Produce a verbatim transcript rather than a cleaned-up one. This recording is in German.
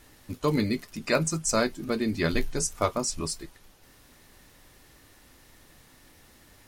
und Dominik die ganze Zeit über den Dialekt des Pfarrers lustig.